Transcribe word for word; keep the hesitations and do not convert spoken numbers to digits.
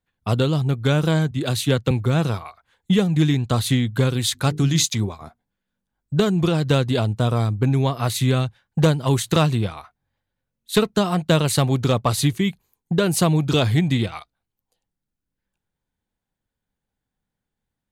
adalah negara di Asia Tenggara yang dilintasi garis khatulistiwa dan berada di antara benua Asia dan Australia, serta antara Samudra Pasifik dan Samudra Hindia.